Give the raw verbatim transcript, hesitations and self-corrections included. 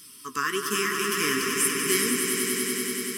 Body care and candles. Then